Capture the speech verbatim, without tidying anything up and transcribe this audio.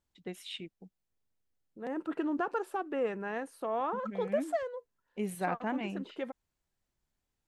desse tipo. Né? Porque não dá para saber, né? Só Uhum, acontecendo. Só acontecendo, exatamente. porque